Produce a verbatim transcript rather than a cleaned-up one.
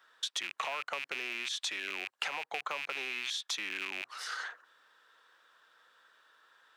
to car companies, to chemical companies, to